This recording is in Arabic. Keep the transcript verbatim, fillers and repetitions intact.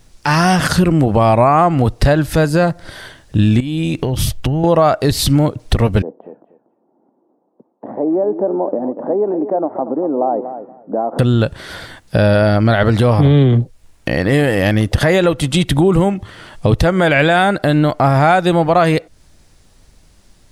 آخر مباراة متلفزة لأسطورة اسمه تريبل. تخيلت المو... يعني تخيل اللي كانوا حاضرين لايف داخل آه ملعب الجوهر. مم. يعني يعني تخيل لو تجي تقولهم أو تم الإعلان إنه هذه المباراة هي